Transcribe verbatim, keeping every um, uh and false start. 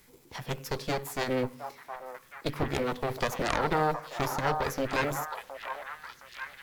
perfekt sortiert sind. Ich gucke immer drauf, dass mein Auto schön sauber ist und glänzt.